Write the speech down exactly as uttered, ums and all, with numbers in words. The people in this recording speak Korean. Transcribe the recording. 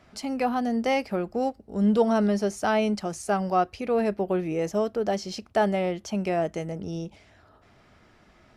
챙겨 하는데 결국 운동하면서 쌓인 젖산과 피로 회복을 위해서 또다시 식단을 챙겨야 되는 이